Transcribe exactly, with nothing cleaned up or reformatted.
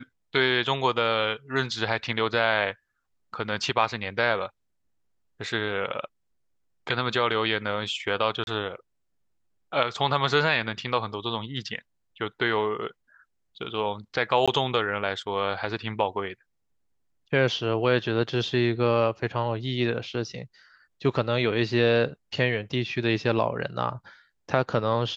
对中国的认知还停留在可能七八十年代吧，就是跟他们交流也能学到，就是呃从他们身上也能听到很多这种意见，就对有这种在高中的人来说还是挺宝贵的。确实，我也觉得这是一个非常有意义的事情。就可能有一些偏远地区的一些老人呐、他可能是